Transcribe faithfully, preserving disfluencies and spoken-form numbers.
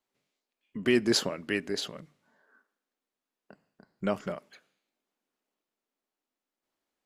Beat this one, beat this one. Knock knock.